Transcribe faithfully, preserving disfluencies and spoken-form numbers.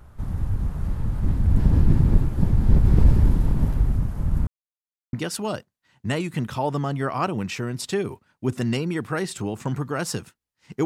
Guess what? Now you can call them on your auto insurance too with the Name Your Price tool from Progressive.